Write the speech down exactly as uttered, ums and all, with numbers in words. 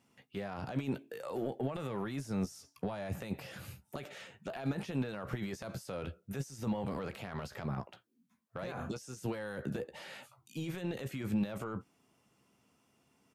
Yeah, I mean, one of the reasons why I think, like I mentioned in our previous episode, this is the moment where the cameras come out, right? Yeah. This is where, the, even if you've never